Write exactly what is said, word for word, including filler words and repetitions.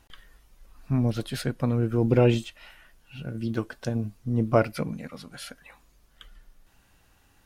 "Możecie sobie panowie wyobrazić, że widok ten nie bardzo mnie rozweselił."